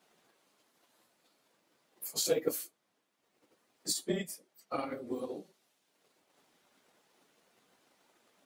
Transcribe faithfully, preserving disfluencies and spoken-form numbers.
For sake of speed, I will